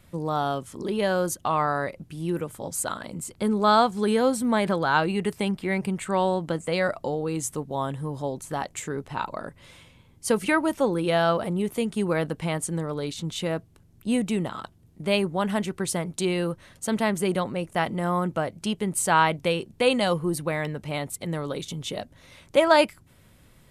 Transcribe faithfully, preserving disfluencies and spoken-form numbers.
Love. Leos are beautiful signs. In love, Leos might allow you to think you're in control, but they are always the one who holds that true power. So if you're with a Leo and you think you wear the pants in the relationship, you do not. They one hundred percent do. Sometimes they don't make that known, but deep inside, they, they know who's wearing the pants in the relationship. They like